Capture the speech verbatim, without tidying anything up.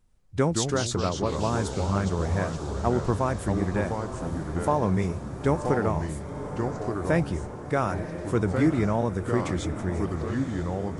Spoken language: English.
Don't stress about what lies behind or ahead. I will provide for you today. Follow me, don't put it off. Thank you, God, for the beauty in all of the creatures you create.